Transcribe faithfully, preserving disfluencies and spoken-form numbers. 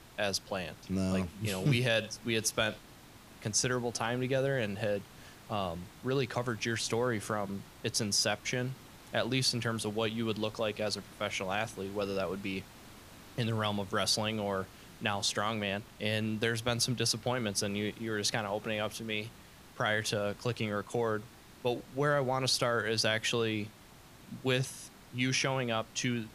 as planned. No. Like, you know, we had we had spent considerable time together and had um, really covered your story from its inception, at least in terms of what you would look like as a professional athlete, whether that would be in the realm of wrestling or now strongman. And there's been some disappointments, and you, you were just kind of opening up to me prior to clicking record. But where I want to start is actually with you showing up to